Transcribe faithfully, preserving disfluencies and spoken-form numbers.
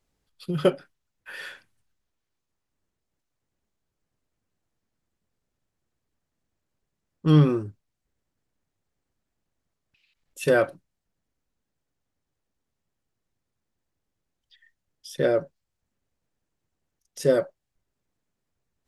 Hmm, siap, siap, siap.